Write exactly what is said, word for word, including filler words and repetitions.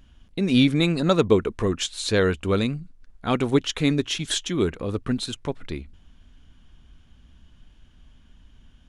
In the evening another boat approached Sarah's dwelling, out of which came the chief steward of the prince's property.